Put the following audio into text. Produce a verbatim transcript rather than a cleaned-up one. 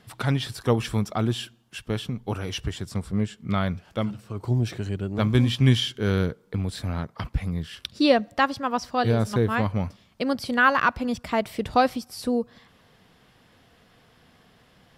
Kann ich jetzt, glaube ich, für uns alle sprechen? Oder ich spreche jetzt nur für mich? Nein. Dann, voll komisch geredet, ne? Dann bin ich nicht äh, emotional abhängig. Hier, darf ich mal was vorlesen? Ja, safe, mach mal. Emotionale Abhängigkeit führt häufig zu